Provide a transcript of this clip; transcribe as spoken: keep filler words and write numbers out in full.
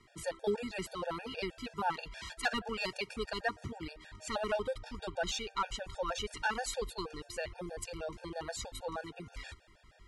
ზაფხული, რესტორანი, ერთი ბარი. წაღებულია ტექნიკა და ფული. სავარაუდოდ ქურდობაში ამ შემთხვევაშიც არა სოწლოვნებზე მონაწილეობდნენ არა სოწლოვანები.